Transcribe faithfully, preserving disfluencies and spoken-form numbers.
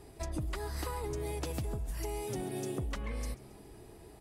You know how to make me feel pretty.